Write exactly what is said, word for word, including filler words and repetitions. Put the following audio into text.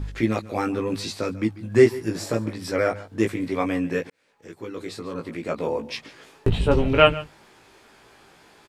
fino a quando non si stabilizzerà definitivamente quello che è stato ratificato oggi. C'è stato un gran